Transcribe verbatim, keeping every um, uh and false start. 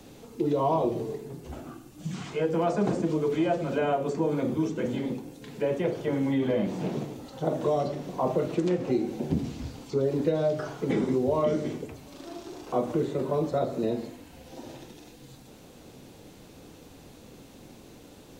И это в особенности благоприятно для обусловленных душ, таким, для тех, кем мы являемся. Have got opportunity to enter into the world of Krishna consciousness